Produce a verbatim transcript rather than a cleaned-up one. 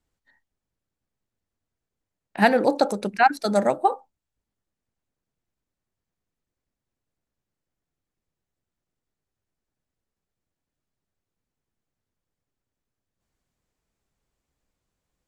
هل القطة كنت بتعرف تدربها؟